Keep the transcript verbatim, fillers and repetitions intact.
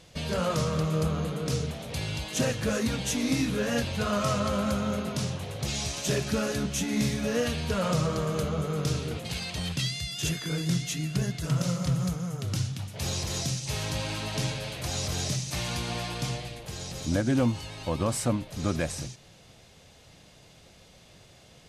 Čekajući vetar, čekajući vetar, čekajući vetar. Nedeljom od osam do deset.